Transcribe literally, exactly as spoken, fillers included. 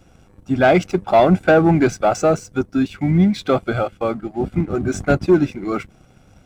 Die leichte Braunfärbung des Wassers wird durch Huminstoffe hervorgerufen und ist natürlichen Ursprungs.